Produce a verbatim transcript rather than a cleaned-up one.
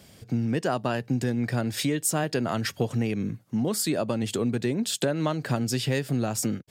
Mitarbeitenden kann viel Zeit in Anspruch nehmen, muss sie aber nicht unbedingt, denn man kann sich helfen lassen.